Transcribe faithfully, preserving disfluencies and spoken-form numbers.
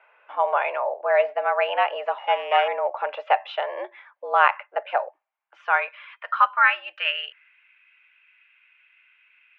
hormonal, whereas the Mirena is a hormonal contraception like the pill. So the copper I U D